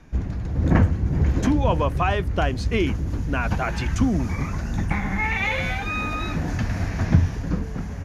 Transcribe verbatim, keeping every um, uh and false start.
two over five times eight na thirty-two.